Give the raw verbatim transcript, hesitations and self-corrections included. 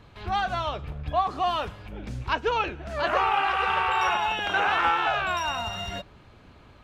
¡Codos! ¡Ojos! ¡Azul! ¡Azul! ¡Azul!